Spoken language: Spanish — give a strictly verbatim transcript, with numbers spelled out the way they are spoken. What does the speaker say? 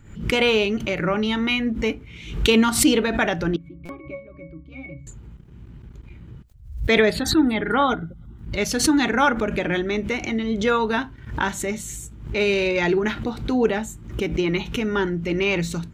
creen erróneamente que no sirve para tonificar, que es lo que tú quieres. Pero eso es un error. Eso es un error porque realmente en el yoga haces eh, algunas posturas que tienes que mantener, sostener.